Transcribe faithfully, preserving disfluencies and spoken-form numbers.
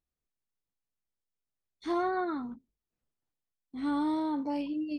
हाँ हाँ वही।